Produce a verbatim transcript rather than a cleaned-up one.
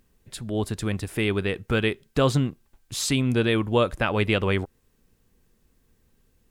water to interfere with it, but it doesn't seem that it would work that way the other way.